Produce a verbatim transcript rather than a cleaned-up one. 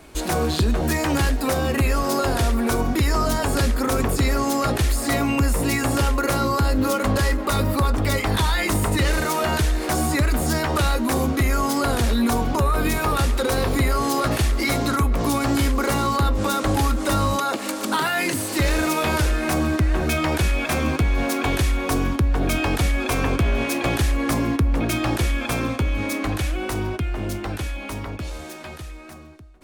Что же ты натворила? Влюбила, закрутила, все мысли забрала гордой походкой. Ай, стерва, сердце погубила, любовью отравила и трубку не брала, попутала. Ай, стерва.